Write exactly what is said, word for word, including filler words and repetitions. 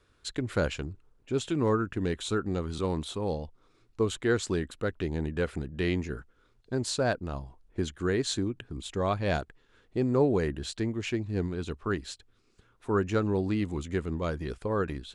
His confession, just in order to make certain of his own soul, though scarcely expecting any definite danger, and sat now, his gray suit and straw hat in no way distinguishing him as a priest, for a general leave was given by the authorities,